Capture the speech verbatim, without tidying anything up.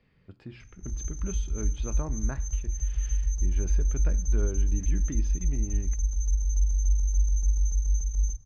Je suis un petit peu plus euh, utilisateur Mac. Et j'essaie peut-être de... J'ai des vieux P C, mais